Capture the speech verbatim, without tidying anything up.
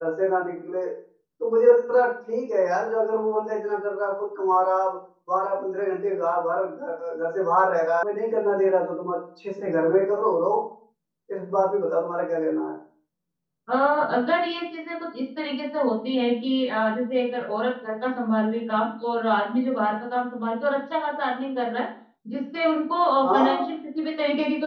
दसे ना निकले तो मुझे लगता है ठीक है यार, जो अगर वो बंदा इतना कर रहा, खुद कमा रहा, बारह पंद्रह घंटे घर से बाहर रह रहा है, मैं नहीं करना दे रहा, तो तुम अच्छे से घर में करो रो। इस बात में बताओ तुम्हारा क्या कहना है? अ, अगर ये चीजें कुछ इस तरीके से होती है कि अ, जैसे अगर औरत घर का संभाल रही काम और आदमी जो बाहर का काम संभाल के और अच्छा खासा अर्निंग कर रहा है, जिससे उनको हाँ फाइनेंशियल किसी भी तरीके की कोई